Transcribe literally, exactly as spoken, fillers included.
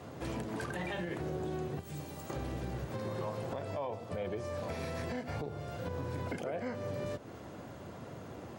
Henry. Oh, maybe. Right?